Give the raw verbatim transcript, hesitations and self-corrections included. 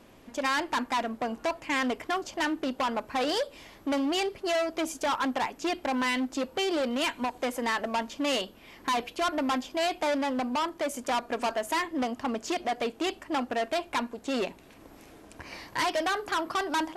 ច្រើនតាមការរំពឹងទុកថានៅក្នុងឆ្នាំពីរពាន់ម្ភៃនឹងមានភ្ញៀវទេសចរអន្តរជាតិប្រមាណជាពីរលាននាក់មកទេសនាតំបន់ឆ្នេរហើយភ្ជាប់តំបន់ឆ្នេរទៅនឹងតំបន់ទេសចរប្រវត្តិសាស្ត្រនិងធម្មជាតិដទៃទៀតក្នុងប្រទេសកម្ពុជាឯកឧត្តម ថោម ខុន បាន